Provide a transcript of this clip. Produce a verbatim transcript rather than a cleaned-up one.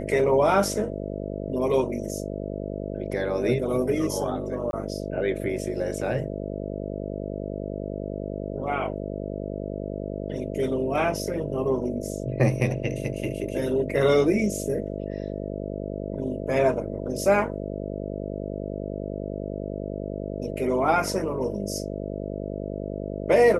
que lo hace, no lo dice. El que lo dice, el que lo dice no lo hace. No lo hace. Está difícil esa, ¿eh? Wow. El que lo hace, no lo dice. El que lo dice, espérate, para pensar. El que lo hace, no lo dice. Pero